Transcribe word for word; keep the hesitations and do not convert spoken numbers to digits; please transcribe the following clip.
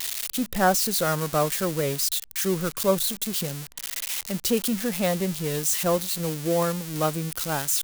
He passed his arm about her waist, drew her closer to him, and taking her hand in his, held it in a warm, loving clasp.